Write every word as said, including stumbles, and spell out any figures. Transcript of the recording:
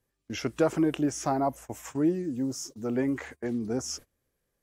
You should definitely sign up for free. Use the link in this